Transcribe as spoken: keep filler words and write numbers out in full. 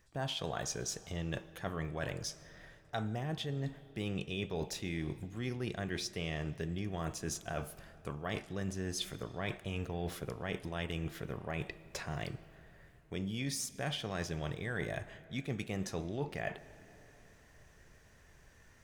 specializes in covering weddings. Imagine being able to really understand the nuances of the right lenses for the right angle, for the right lighting, for the right time. When you specialize in one area, you can begin to look at